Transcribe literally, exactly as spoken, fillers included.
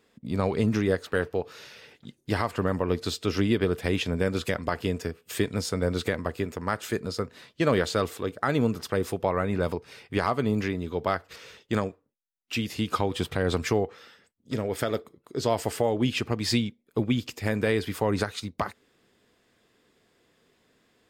you know, injury expert, but you have to remember, like, there's, there's rehabilitation, and then there's getting back into fitness, and then there's getting back into match fitness. And, you know yourself, like anyone that's played football at any level, if you have an injury and you go back, you know, G T coaches, players, I'm sure, you know, a fella is off for four weeks, you probably see a week, ten days before he's actually back